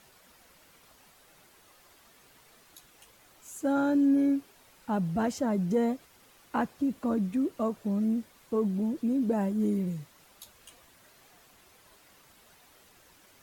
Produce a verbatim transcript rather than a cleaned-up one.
Sanni Abacha jẹ́ akíkanjú ọkùnrin ogun nígbà ayé rẹ̀.